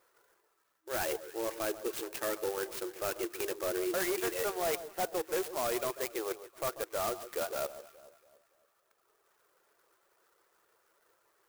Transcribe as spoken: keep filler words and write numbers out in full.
Right, or if I put some charcoal in some fucking peanut butter, you or even some, like, Pepto-Bismol, you don't think it would fuck the dog's gut up.